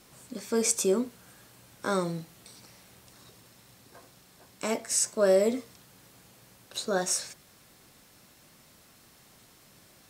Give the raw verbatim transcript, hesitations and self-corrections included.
the first two, um, x squared plus